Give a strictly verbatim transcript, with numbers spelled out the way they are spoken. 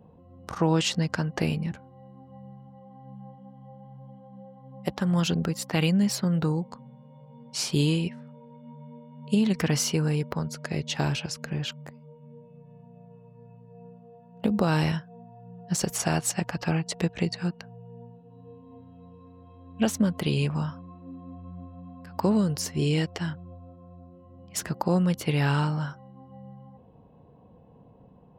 прочный контейнер. Это может быть старинный сундук, сейф или красивая японская чаша с крышкой. Любая ассоциация, которая тебе придет. Рассмотри его. Какого он цвета, из какого материала.